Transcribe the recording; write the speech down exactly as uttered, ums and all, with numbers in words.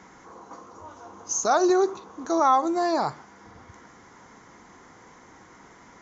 салют главная